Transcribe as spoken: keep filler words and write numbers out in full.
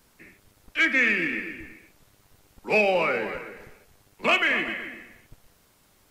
Iggy, Roy, Lemmy,